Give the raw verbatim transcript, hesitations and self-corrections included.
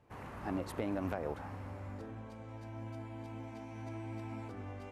and it's being unveiled.